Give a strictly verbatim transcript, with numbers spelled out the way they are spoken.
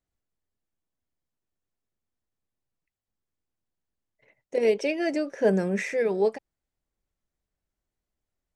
对，这个就可能是我感。